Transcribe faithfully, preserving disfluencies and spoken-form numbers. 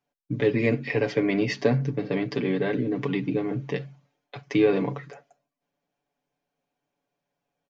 Bergen era feminista, de pensamiento liberal y una políticamente activa demócrata.